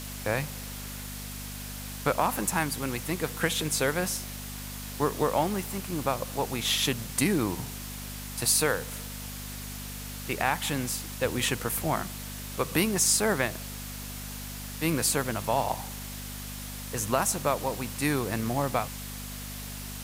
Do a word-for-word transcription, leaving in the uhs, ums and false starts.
okay? But oftentimes when we think of Christian service, we're, we're only thinking about what we should do to serve, the actions that we should perform. But being a servant, being the servant of all, is less about what we do and more about